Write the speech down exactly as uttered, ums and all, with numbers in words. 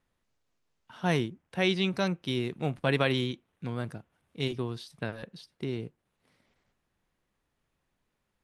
はい。対人関係もバリバリのなんか営業をしてた、してて、